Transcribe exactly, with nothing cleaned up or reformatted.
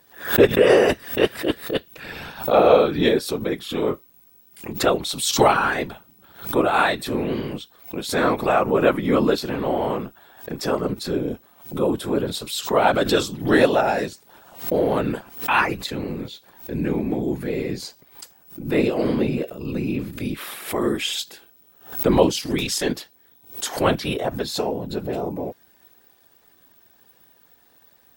uh, yeah, so make sure you tell them subscribe. Go to iTunes, go to SoundCloud, whatever you're listening on, and tell them to go to it and subscribe. I just realized on iTunes, the new move is they only leave the first, the most recent twenty episodes available.